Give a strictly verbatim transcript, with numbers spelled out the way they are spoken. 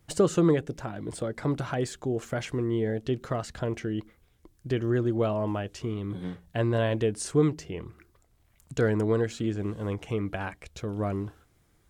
still swimming at the time. And so I come to high school freshman year, did cross country, did really well on my team. Mm-hmm. And then I did swim team during the winter season and then came back to run